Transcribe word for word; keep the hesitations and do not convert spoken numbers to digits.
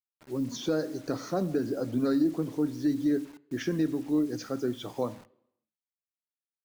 Унцәа иҭаххандаз, адунеи иқәынхоз зегьы ишынеибаку иазхаҵаҩцәахон.